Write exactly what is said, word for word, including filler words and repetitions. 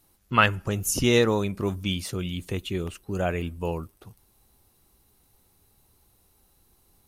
Ma un pensiero improvviso gli fece oscurare il volto.